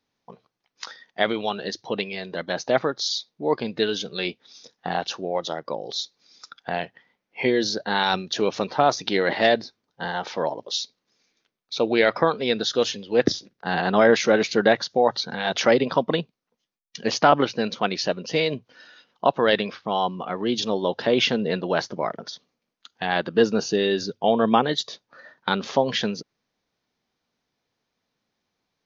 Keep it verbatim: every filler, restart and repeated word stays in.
Everyone is putting in their best efforts, working diligently uh, towards our goals. Uh, here's um, to a fantastic year ahead uh, for all of us. So we are currently in discussions with uh, an Irish registered export uh, trading company established in twenty seventeen, operating from a regional location in the west of Ireland. Uh, the business is owner managed and functions